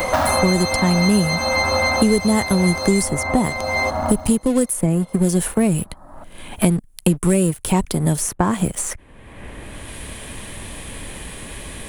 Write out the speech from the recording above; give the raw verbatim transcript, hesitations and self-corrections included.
For the time named, he would not only lose his bet, but people would say he was afraid, and a brave captain of Spahis.